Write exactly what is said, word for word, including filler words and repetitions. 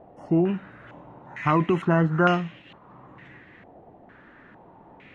See how to flash the